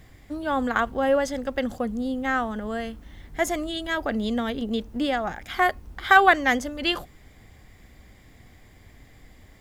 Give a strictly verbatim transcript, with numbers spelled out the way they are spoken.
ต้องยอมรับเว้ยว่าฉันก็เป็นคนงี่เง่านะเว้ยถ้าฉันงี่เง่ากว่านี้น้อยอีกนิดเดียวอะถ้าถ้าวันนั้นฉันไม่ได้